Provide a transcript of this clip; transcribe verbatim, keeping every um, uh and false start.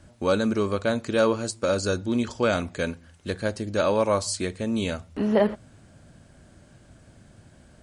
وا لە مرۆڤەکان کراوە هەست بە ئازادبوونی خۆیان بکەن لە کاتێکدا ئەوە ڕاستییەکە نییە.